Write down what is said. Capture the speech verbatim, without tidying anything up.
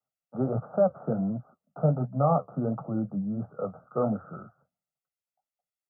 The exceptions tended not to include the use of skirmishers.